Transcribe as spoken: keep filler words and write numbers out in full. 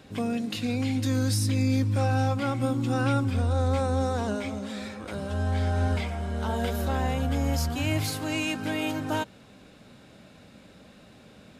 One king to see pa pa pa pa. Our finest gifts we bring.